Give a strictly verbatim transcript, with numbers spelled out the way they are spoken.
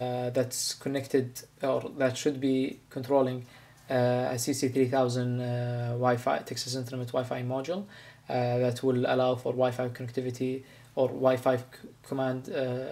uh, that's connected or that should be controlling uh, a C C three thousand uh, Wi-Fi, Texas Instrument Wi-Fi module uh, that will allow for Wi-Fi connectivity or Wi-Fi command uh,